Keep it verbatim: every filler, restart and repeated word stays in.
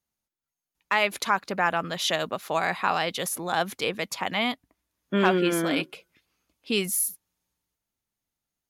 I've talked about on the show before how I just love David Tennant. Mm. How he's like, he's